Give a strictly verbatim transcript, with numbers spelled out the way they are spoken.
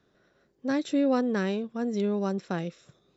nine three one nine one zero one five